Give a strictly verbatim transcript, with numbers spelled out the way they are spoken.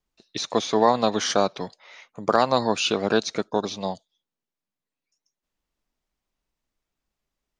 І скосував на Вишату, вбраного ще в грецьке корзно.